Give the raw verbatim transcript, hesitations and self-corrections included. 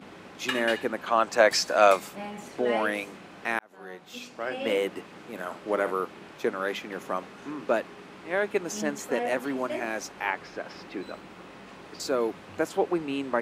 generic in the context of boring, average, right. mid, you know, whatever generation you're from, mm. but generic in the sense that everyone has access to them. So that's what we mean by